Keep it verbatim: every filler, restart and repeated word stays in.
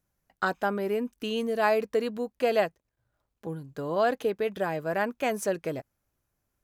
आतांमेरेन तीन रायड तरी बूक केल्यात, पूण दर खेपे ड्रायव्हरान कॅन्सल केल्यात.